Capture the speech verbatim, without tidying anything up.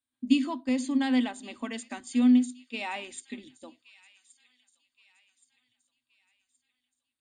Dijo que es una de las mejores canciones que ha escrito.